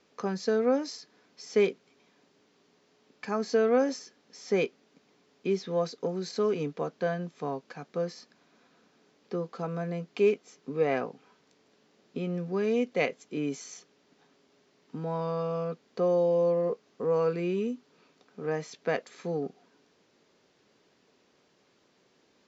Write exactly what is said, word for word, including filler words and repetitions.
counsellors said counsellors said is was also important for couples to communicate well in way that is mutually respectful